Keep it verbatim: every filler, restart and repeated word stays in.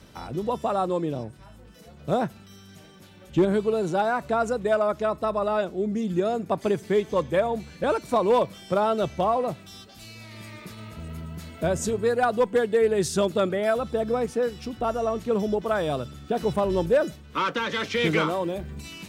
Ah, não vou falar nome não. Hã? Tinha que regularizar é a casa dela, que ela tava lá humilhando para prefeito Odelmo. Ela que falou para Ana Paula. É, se o vereador perder a eleição também, ela pega e vai ser chutada lá onde que ele arrumou para ela. Já que eu falo o nome dele? Ah, tá, já chega. Chega não, né?